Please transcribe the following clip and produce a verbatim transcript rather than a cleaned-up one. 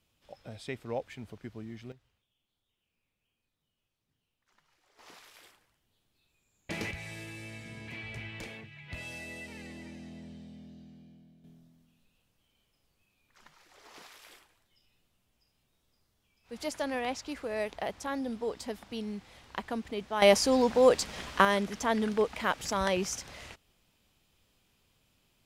a safer option for people usually. We've just done a rescue where a tandem boat have been accompanied by a solo boat and the tandem boat capsized.